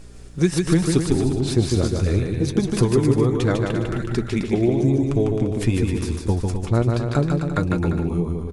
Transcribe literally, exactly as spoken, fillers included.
This principle, since that day, has been thoroughly worked out in practically all the important fields of both the plant and animal world.